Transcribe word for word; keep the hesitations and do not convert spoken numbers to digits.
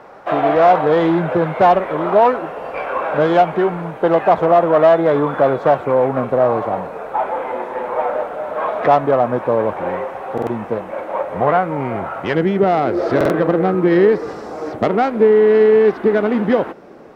Posibilidad de intentar el gol mediante un pelotazo largo al área y un cabezazo o una entrada de llano. Cambia la metodología por intento. Morán viene Vivas, se acerca Fernández. Fernández que gana limpio.